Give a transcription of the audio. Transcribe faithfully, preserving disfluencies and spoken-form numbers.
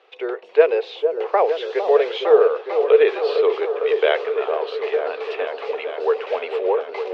Mister Dennis Kraus. Good morning, sir. But it is so good to be back in the house again on ten twenty-four twenty-four.